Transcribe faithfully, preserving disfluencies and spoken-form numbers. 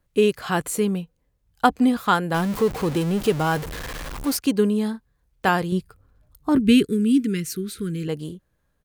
एक हादसे में अपने खानदान को खो देने के बाद उसकी दुनिया तारीक और बेउम्मीद महसूस होने लगी।